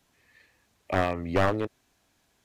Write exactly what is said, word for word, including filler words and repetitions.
um, young